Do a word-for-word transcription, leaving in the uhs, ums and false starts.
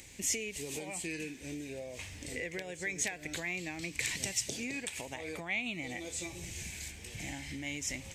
seed. It really brings out the grain, though. I mean, God, that's beautiful, that grain in it. Yeah, amazing.